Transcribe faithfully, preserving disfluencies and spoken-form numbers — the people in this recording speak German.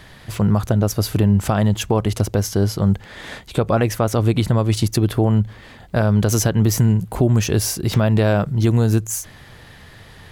und macht dann das, was für den Verein jetzt sportlich das Beste ist. Und ich glaube, Alex war es auch wirklich nochmal wichtig zu betonen, ähm, dass es halt ein bisschen komisch ist. Ich meine, der Junge sitzt